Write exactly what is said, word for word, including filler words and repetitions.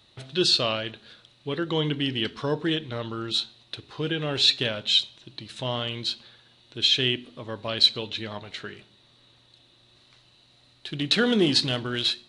have to decide what are going to be the appropriate numbers to put in our sketch that defines the shape of our bicycle geometry. To determine these numbers,